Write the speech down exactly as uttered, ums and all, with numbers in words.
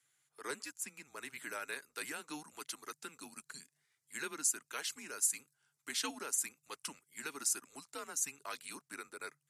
ரஞ்சித் சிங்கின் மனைவிகளான தயா கவுர் மற்றும் ரத்தன் கவுருக்கு இளவரசர் காஷ்மீரா சிங், பெஷௌரா சிங் மற்றும் இளவரசர் முல்தானா சிங் ஆகியோர் பிறந்தனர்.